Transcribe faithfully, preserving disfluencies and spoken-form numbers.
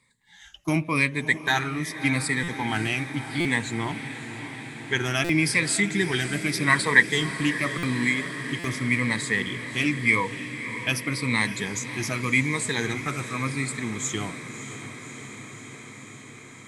com poder detectar-los quina sèrie de romanen i quines no. Per donar inici al cicle volem reflexionar sobre què implica produir i consumir una sèrie, el guió, els personatges, els algoritmes de les grans plataformes de distribució,